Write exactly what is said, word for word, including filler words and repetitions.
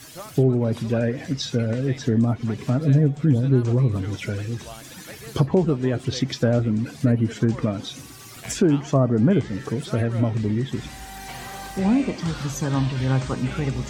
all the way to date. It's uh, it's a remarkable plant, and there, you know, there's a lot of them in Australia. There's purportedly up to six thousand native food plants. Food, fibre and medicine, of course, they have multiple uses. Why did it take us so long to realise what incredible